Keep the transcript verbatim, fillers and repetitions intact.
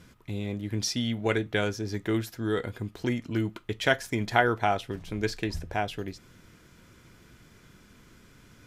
And you can see what it does is it goes through a complete loop. It checks the entire password. So in this case, the password is